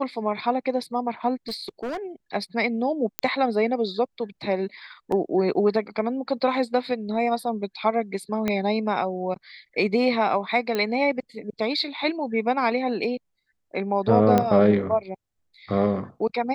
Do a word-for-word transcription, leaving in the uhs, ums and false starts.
بتدخل في مرحلة كده اسمها مرحلة السكون أثناء النوم، وبتحلم زينا بالظبط وبتهل و- و- وده كمان ممكن تلاحظ ده في إن هي مثلا بتحرك جسمها وهي نايمة أو إيديها أو حاجة، لأن هي بت- بتعيش الحلم وبيبان عليها الإيه، الموضوع اه، ده من ايوه. بره. اه. وكمان